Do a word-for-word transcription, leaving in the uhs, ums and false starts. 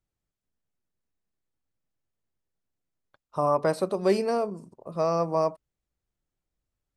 हाँ पैसा तो वही ना। हाँ वहाँ।